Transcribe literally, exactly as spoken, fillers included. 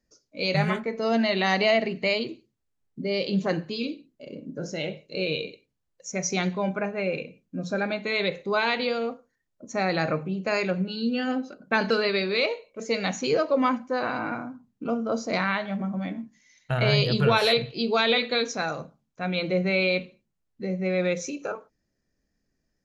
Era más Ujú. que todo en el área de retail, de infantil. eh, Entonces, eh, se hacían compras de, no solamente de vestuario, o sea, de la ropita de los niños, tanto de bebé recién nacido como hasta los doce años más o menos. Ah, Eh, ya, pero igual al, sí. igual al calzado, también desde, desde bebecito